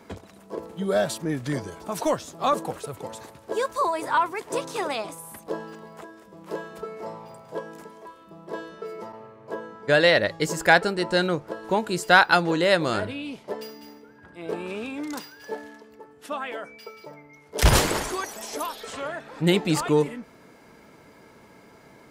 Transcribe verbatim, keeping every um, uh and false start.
You asked me to do this. Of course, of course, of course. You boys are ridiculous. Galera, esses caras estão tentando conquistar a mulher, mano. Ready, aim, fire. Good shot, sir. Nem piscou.